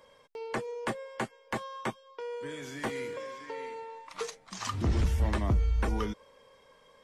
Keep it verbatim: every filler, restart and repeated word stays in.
Busy. Do it for my, do it.